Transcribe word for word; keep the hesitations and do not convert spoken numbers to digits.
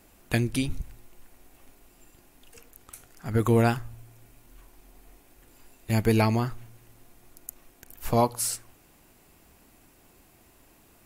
टंकी, यहाँ पे घोड़ा, यहाँ पे लामा, फॉक्स,